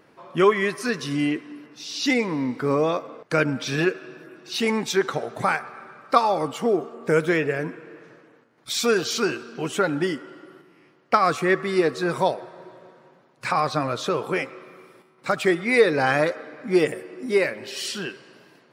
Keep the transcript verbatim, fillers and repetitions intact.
由于自己性格耿直，心直口快，到处得罪人，事事不顺利。大学毕业之后，踏上了社会，他却越来越厌世，